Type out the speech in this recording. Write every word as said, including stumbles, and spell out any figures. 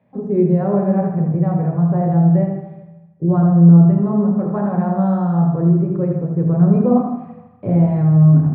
posibilidad de volver a Argentina, pero más adelante, cuando tenga un mejor panorama político y socioeconómico, eh,